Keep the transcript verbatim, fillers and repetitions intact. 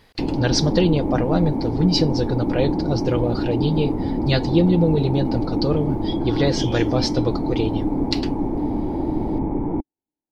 На рассмотрение Парламента вынесен законопроект о здравоохранении, неотъемлемым элементом которого является борьба с табакокурением.